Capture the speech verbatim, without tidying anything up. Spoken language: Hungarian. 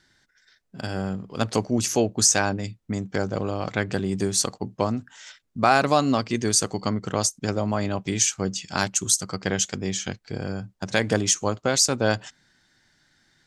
nem tudok úgy fókuszálni, mint például a reggeli időszakokban. Bár vannak időszakok, amikor azt például a mai nap is, hogy átcsúsztak a kereskedések. Hát reggel is volt persze, de